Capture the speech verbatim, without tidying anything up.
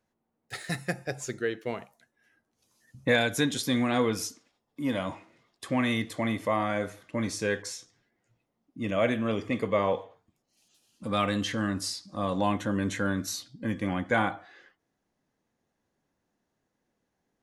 That's a great point. Yeah, it's interesting. When I was, you know, twenty, twenty-five, twenty-six, you know, I didn't really think about about insurance, uh, long-term insurance, anything like that.